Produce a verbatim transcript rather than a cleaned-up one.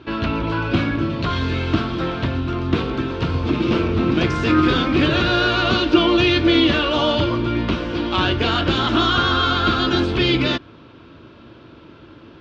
Mexican girl, don't leave me alone. I got a